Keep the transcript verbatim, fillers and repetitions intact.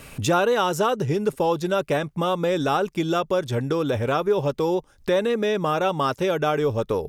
જ્યારે આઝાદ હિંદ ફૌજના કેમ્પમાં મેં લાલ કિલ્લા પર ઝંડો લહેરાવ્યો હતો તેને મેં મારા માથે અડાડ્યો હતો.